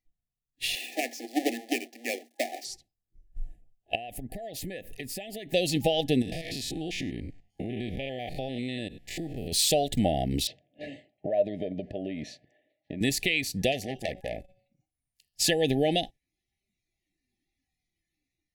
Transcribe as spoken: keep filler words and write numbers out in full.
Texans, you better get it together fast. Uh, from Carl Smith, it sounds like those involved in the solution are calling in assault moms rather than the police. In this case, it does look like that. Sarah the Roma.